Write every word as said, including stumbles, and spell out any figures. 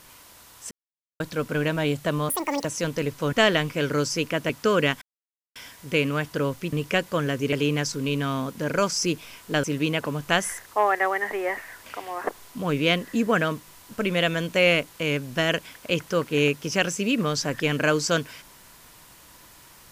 Nuestro programa y estamos en comunicación telefónica al Ángel Rossi, catactora de nuestro hospital con la directora Zunino de Rossi. La Silvina, ¿cómo estás? Hola, buenos días. ¿Cómo va? Muy bien. Y bueno, primeramente eh, ver esto que, que ya recibimos aquí en Rawson,